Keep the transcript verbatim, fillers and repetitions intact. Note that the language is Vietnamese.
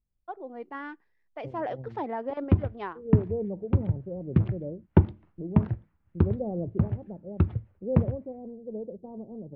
tốt của người ta. Tại sao lại cứ phải là game mới được nhở? Game nó cũng làm cho em được những cái đấy, đúng không? Thì vấn đề là chị đang áp đặt em. Game nó cho em những cái đấy, tại sao mà em lại phải